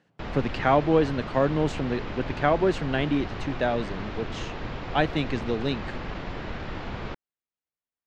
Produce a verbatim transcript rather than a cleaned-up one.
for the Cowboys and the Cardinals from the with the Cowboys from ninety-eight to two thousand, which I think is the link